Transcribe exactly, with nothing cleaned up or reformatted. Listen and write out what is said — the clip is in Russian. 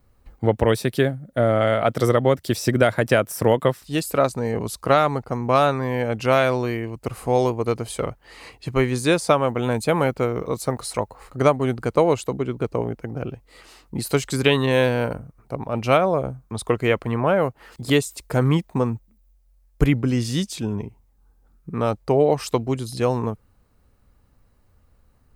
вопросики. От разработки всегда хотят сроков. Есть разные вот скрамы, канбаны, аджайлы, waterfall'ы, вот это все. Типа везде самая больная тема — это оценка сроков. Когда будет готово, что будет готово и так далее. И с точки зрения там аджайла, насколько я понимаю, есть коммитмент приблизительный на то, что будет сделано.